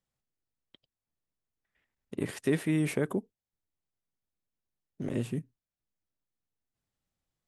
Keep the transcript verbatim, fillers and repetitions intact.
يختفي شاكو. ماشي.